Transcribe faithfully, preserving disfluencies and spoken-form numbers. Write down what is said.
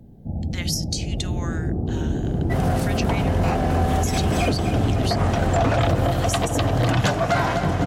There's a two-door uh, refrigerator. It's two doors on either side. At least that's